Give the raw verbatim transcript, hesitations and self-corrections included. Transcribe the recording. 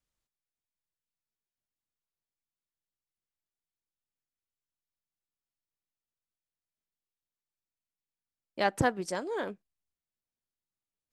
Ya tabii canım.